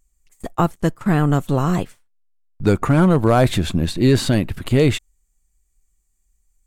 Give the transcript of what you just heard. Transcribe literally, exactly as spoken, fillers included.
of the crown of life. The crown of righteousness is sanctification.